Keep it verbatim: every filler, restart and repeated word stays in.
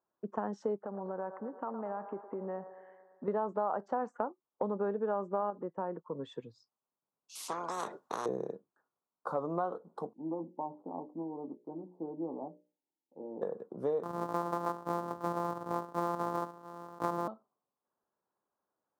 Biten şey tam olarak ne? Tam merak ettiğini biraz daha açarsan onu böyle biraz daha detaylı konuşuruz. Şimdi e, kadınlar toplumda baskı altına uğradıklarını söylüyorlar. E, ve